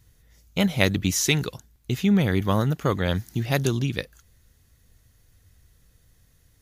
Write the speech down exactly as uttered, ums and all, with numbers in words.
and had to be single. If you married while in the program, you had to leave it.